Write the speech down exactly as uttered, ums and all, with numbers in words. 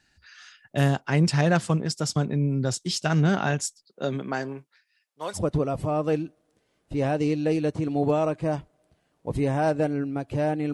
Äh, ein Teil davon ist, dass man in, dass ich dann ne, als äh, mit meinem neunzehn